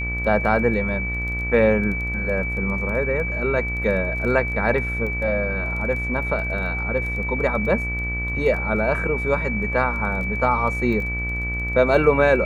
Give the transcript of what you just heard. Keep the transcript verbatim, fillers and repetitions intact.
بتاعت عادل امام في ال- في المسرحيه ديت. قال لك قال لك عارف عارف نفق عارف كوبري عباس، في على اخره في واحد بتاع بتاع عصير، فقام قال له ماله،